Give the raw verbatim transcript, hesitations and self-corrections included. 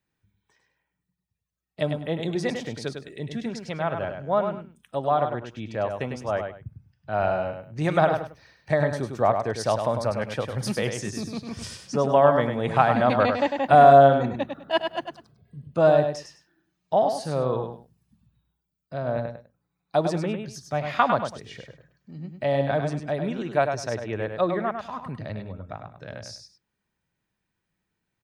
And, and it was interesting. So, and two things came out of that. One, a lot of rich detail, things like uh, the amount of parents who have dropped their cell phones on their children's faces. It's an alarmingly high number. Um, but also, uh, I was amazed by how much they shared. Mm-hmm. And I was I immediately got this idea that, oh, you're not talking to anyone about this.